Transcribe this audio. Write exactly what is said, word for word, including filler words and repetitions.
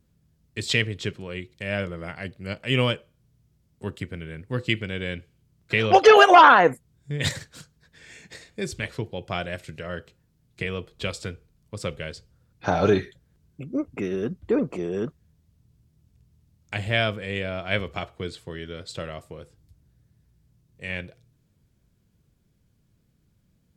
It's championship league. Yeah, I, I, you know what? We're keeping it in. We're keeping it in. Caleb. We'll do it live. Yeah. It's Mac Football Pod After Dark. Caleb, Justin, what's up, guys? Howdy. Good. Doing good. I have a uh, I have a pop quiz for you to start off with. And